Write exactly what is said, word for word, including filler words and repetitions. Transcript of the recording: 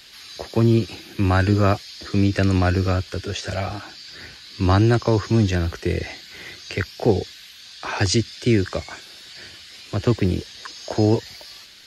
ここに丸が、踏み板の丸があったとしたら、真ん中を踏むんじゃなくて、結構端っていうか、まあ、特にこう